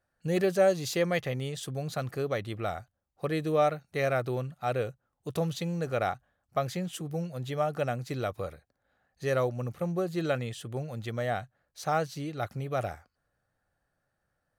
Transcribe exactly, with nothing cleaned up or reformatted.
नै रोजा जिसे मायथाइनि सुबुं सानखो बायदिब्ला हरिद्वार, देहरादुन आरो उधमसिं नोगोरा बांसिन सुबुं अनजिमा गोनां जिल्लाफोर, जेराव मोनफ्रोमबो जिल्लानि सुबुं अनजिमाया सा जि लाखनि बारा।